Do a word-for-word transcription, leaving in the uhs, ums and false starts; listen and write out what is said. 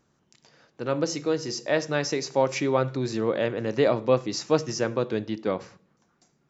The number sequence is S nine six four three one two zero M and the date of birth is first December twenty twelve